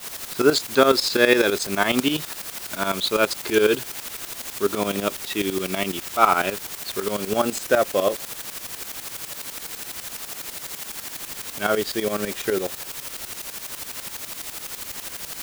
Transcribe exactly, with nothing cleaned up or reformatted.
So this does say that it's a ninety, um, so that's good. We're going up to a ninety-five, so we're going one step up. And obviously you want to make sure the